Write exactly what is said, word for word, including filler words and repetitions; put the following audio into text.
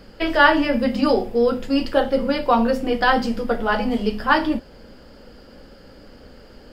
का ये वीडियो को ट्वीट करते हुए कांग्रेस नेता जीतू पटवारी ने लिखा कि